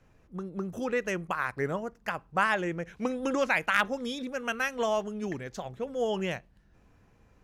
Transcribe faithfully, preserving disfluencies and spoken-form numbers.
มึงมึงพูดได้เต็มปากเลยเนาะว่ากลับบ้านเลยไหมมึงมึงดูสายตาพวกนี้ที่มันมานั่งรอมึงอยู่เนี่ยสองชั่วโมงเนี่ย